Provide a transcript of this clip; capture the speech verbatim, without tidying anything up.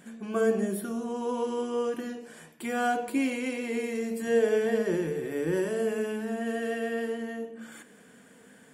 मंजूर क्या कीजे।